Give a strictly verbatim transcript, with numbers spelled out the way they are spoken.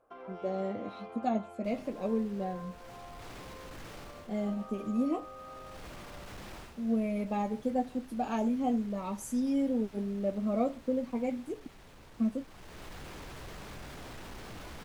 ده حطيت على الفراخ الأول. آه، هتقليها، وبعد كده تحطي بقى عليها العصير والبهارات وكل الحاجات دي. وهتطلع